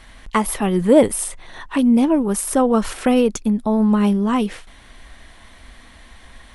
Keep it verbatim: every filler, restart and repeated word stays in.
As for this, I never was so afraid in all my life.